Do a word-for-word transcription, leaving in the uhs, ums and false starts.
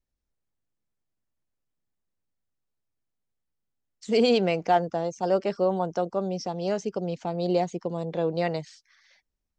Sí, me encanta, es algo que juego un montón con mis amigos y con mi familia, así como en reuniones.